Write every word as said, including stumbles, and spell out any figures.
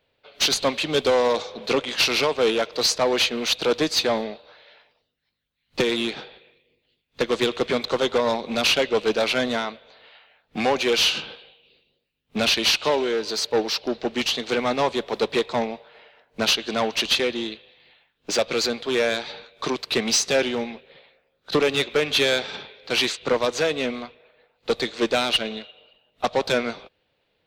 przystąpimy do drogi krzyżowej, jak to stało się już tradycją tej, tego wielkopiątkowego naszego wydarzenia, młodzież naszej szkoły, zespołu szkół publicznych w Rymanowie pod opieką naszych nauczycieli zaprezentuje krótkie misterium, które niech będzie też i wprowadzeniem do tych wydarzeń, a potem